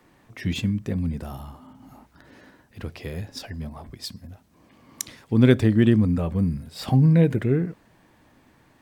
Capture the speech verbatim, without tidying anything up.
주심 때문이다. 이렇게 설명하고 있습니다. 오늘의 대귀리 문답은 성례들을